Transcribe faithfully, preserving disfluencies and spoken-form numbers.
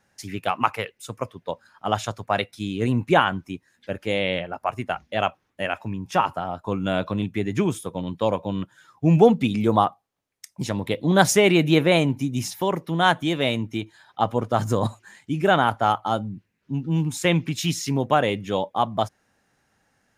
classifica, ma che soprattutto ha lasciato parecchi rimpianti, perché la partita era, era cominciata con, con il piede giusto, con un Toro con un buon piglio, ma diciamo che una serie di eventi, di sfortunati eventi, ha portato i Granata a un, un semplicissimo pareggio abbastanza